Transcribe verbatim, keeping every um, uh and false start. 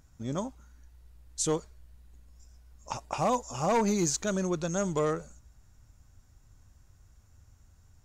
you know. So how how he is coming with the number